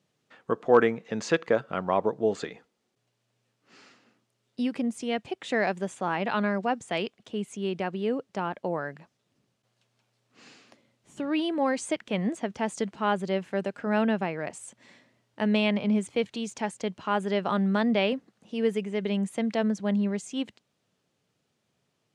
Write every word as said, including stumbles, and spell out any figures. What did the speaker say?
Reporting in Sitka, I'm Robert Woolsey. You can see a picture of the slide on our website, k c a w dot org. Three more Sitkans have tested positive for the coronavirus. A man in his fifties tested positive on Monday. He was exhibiting symptoms when he received